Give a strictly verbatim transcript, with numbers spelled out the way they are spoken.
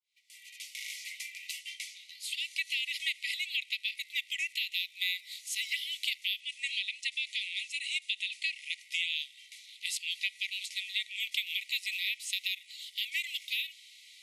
स्वाक की तारीख में पहली मर्तबा इतनी बड़ी तादाद में सयाहों के आमद ने मलमजबा का मंजर ही बदल कर रख दिया। इस मौके पर मुस्लिम लीग नून के मरकजी नायब सदर अमीर मुकाम